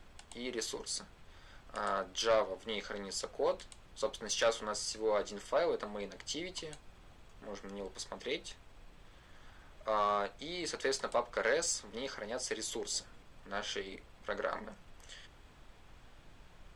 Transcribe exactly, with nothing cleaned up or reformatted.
и ресурсы. Java, в ней хранится код. Собственно, сейчас у нас всего один файл, это main activity. Можно на него посмотреть. И, соответственно, папка res, в ней хранятся ресурсы нашей программы.